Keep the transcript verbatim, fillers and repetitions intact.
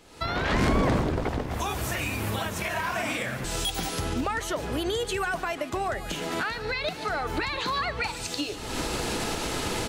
Oopsie! Let's get out of here! Marshall, we need you out by the gorge. I'm ready for a red-hot rescue.